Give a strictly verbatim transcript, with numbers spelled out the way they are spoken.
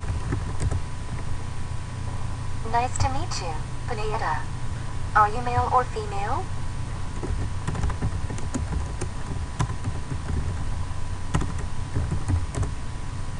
Nice to meet you, Pineda. Are you male or female?